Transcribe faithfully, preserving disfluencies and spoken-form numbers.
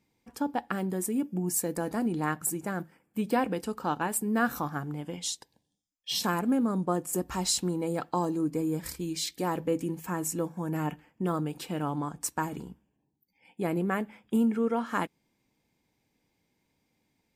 تا به اندازه بوسه دادنی لغزیدم دیگر به تو کاغذ نخواهم نوشت. شرممان باد ز پشمینه آلوده خیش گر بدین فضل و هنر نام کرامات بریم. یعنی من این رو را هر